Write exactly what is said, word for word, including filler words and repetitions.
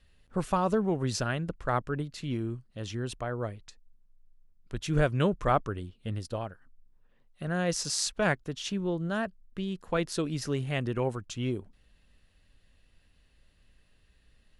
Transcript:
Her father will resign the property to you as yours by right, but you have no property in his daughter, and I suspect that she will not be quite so easily handed over to you.